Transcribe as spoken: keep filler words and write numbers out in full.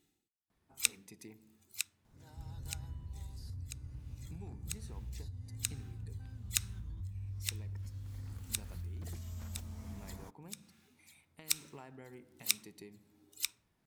Entity. Move this object in window. Select Database, My Document, and Library Entity.